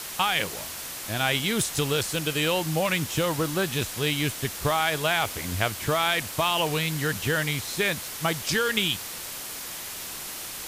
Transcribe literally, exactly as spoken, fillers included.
Iowa. And I used to listen to the old morning show religiously, used to cry laughing, have tried following your journey since. My journey.